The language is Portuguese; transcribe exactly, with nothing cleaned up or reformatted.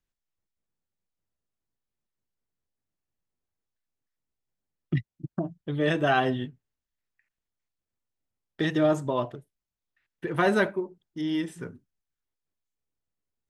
É verdade. Perdeu as botas. Faz a... cu- Isso.